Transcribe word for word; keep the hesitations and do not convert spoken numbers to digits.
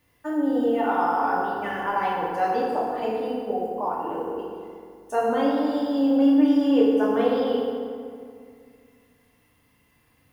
ถ้ามีเอ่อมีงานอะไรหนูจะรีบส่งให้พี่วูฟก่อนเลยจะไม่ไม่รีบจะไม่